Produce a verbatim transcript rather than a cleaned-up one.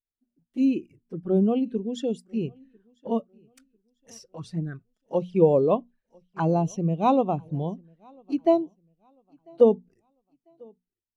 τι, το πρωινό λειτουργούσε ως τι. Ο, ως ένα, όχι όλο, αλλά σε μεγάλο βαθμό ήταν το,